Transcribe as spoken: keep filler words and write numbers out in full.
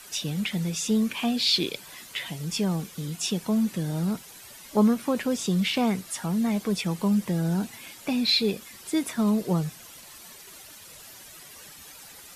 虔诚的心开始成就一切功德。我们付出行善从来不求功德，但是自从我